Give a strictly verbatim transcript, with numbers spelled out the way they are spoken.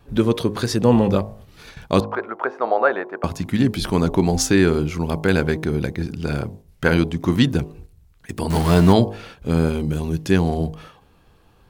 de votre précédent mandat. Alors, le précédent mandat, il a été particulier puisqu'on a commencé, je vous le rappelle, avec la, la période du Covid. Et pendant un an, euh, ben, on était en,